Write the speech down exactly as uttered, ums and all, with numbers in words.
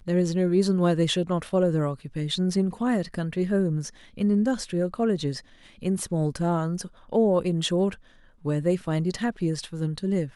There is no reason why they should not follow their occupations in quiet country homes, in industrial colleges, in small towns, or, in short, where they find it happiest for them to live.